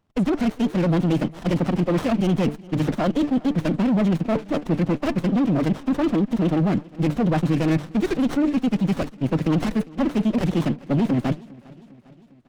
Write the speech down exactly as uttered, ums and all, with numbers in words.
Is Democrat State Senator Monty Mason against Republican former Sheriff Danny Diggs. The district saw an eight point eight percent battle margin of support flipped to a three point five percent mounting margin from twenty twenty to twenty twenty-one. Diggs told the Washington Examiner, the district is a true fifty fifty district. He's focusing on taxes, public safety, and education. But Mason has said,